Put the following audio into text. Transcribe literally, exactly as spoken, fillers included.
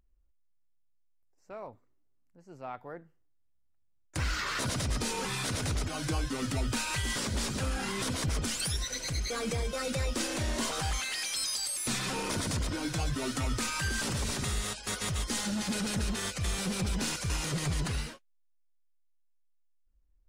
So, this is awkward.